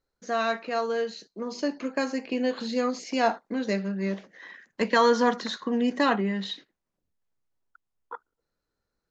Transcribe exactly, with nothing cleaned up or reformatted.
há aquelas, não sei por acaso aqui na região se há, mas deve haver, aquelas hortas comunitárias.